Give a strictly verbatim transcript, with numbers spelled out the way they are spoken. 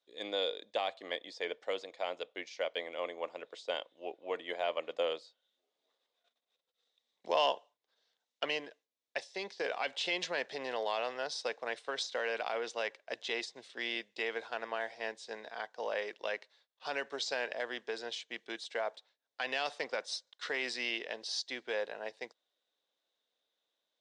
in the document, you say the pros and cons of bootstrapping and owning one hundred percent. What, what do you have under those? Well, I mean, I think that I've changed my opinion a lot on this. Like when I first started, I was like a Jason Fried, David Heinemeier Hansson acolyte, like one hundred percent every business should be bootstrapped. I now think that's crazy and stupid. And I think